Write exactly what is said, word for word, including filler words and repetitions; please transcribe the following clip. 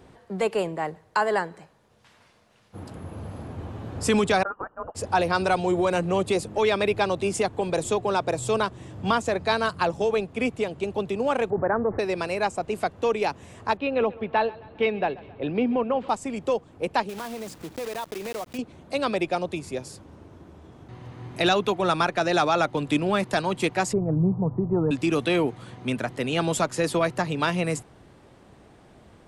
de Kendall. Adelante. Sí, muchas gracias, Alejandra, muy buenas noches. Hoy América Noticias conversó con la persona más cercana al joven Cristian, quien continúa recuperándose de manera satisfactoria aquí en el hospital Kendall. El mismo nos facilitó estas imágenes que usted verá primero aquí en América Noticias. El auto con la marca de la bala continúa esta noche casi en el mismo sitio del tiroteo. Mientras teníamos acceso a estas imágenes,